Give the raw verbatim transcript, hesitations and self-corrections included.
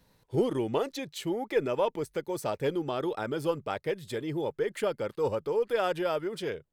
હું રોમાંચિત છું કે નવા પુસ્તકો સાથેનું મારું એમેઝોન પેકેજ, જેની હું અપેક્ષા કરતો હતો, તે આજે આવ્યું છે.